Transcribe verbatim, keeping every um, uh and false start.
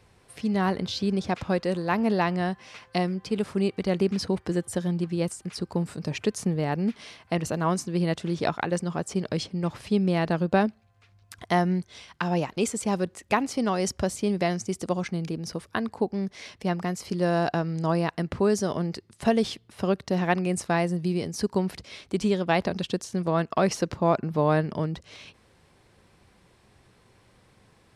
final entschieden. Ich habe heute lange, lange ähm, telefoniert mit der Lebenshofbesitzerin, die wir jetzt in Zukunft unterstützen werden. Äh, das announcen wir hier natürlich auch alles noch, erzählen euch noch viel mehr darüber. Ähm, aber ja, nächstes Jahr wird ganz viel Neues passieren. Wir werden uns nächste Woche schon den Lebenshof angucken. Wir haben ganz viele ähm, neue Impulse und völlig verrückte Herangehensweisen, wie wir in Zukunft die Tiere weiter unterstützen wollen, euch supporten wollen und